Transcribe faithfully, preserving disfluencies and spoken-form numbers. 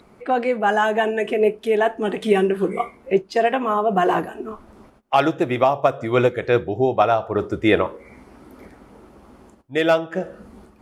වගේ බලා ගන්න කෙනෙක් කියලාත් මට කියන්න පුළුවන්. එච්චරට මාව බලා ගන්නවා. අලුත් විවාහපත් යුවලකට බොහෝ බලාපොරොත්තු තියෙනවා. නිලංක